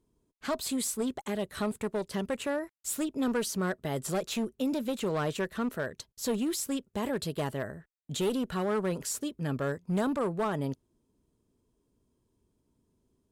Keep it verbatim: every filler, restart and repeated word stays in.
Helps you sleep at a comfortable temperature? Sleep Number smart beds let you individualize your comfort, so you sleep better together. J D Power ranks Sleep Number number one in